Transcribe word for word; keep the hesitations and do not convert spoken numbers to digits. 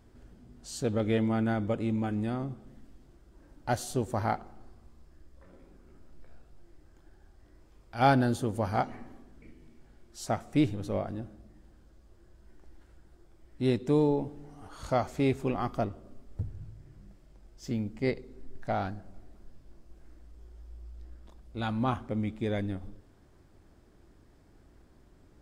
sebagaimana berimannya as-sufaha. Anan sufaha, safih bahasa Arabnya, yaitu khafiful akal, singkek kan, lamah pemikirannya.